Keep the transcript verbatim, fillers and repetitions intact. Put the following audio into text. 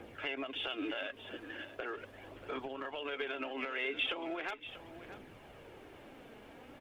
payments, and uh, they're vulnerable maybe at an older age. So we have